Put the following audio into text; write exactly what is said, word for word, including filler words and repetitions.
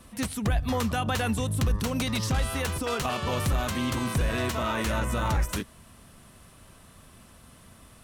zu rappen und dabei dann so zu betonen, geht die Scheiße jetzt zurück. Barbossa, wie du selber ja sagst.